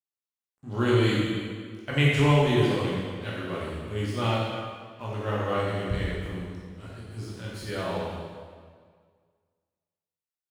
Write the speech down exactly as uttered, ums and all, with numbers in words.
really I mean, Joel Embiid is owning everybody. When he's not on the ground writhing in pain from, uh, his M C L